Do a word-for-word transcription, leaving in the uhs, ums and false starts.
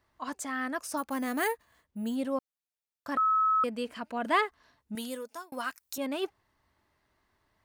अचानक सपनामा मेरो देखा पर्दा मेरो त वाक्य नै